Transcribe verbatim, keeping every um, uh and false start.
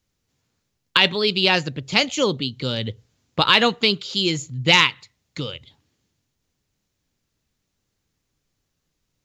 I believe he has the potential to be good, but I don't think he is that good.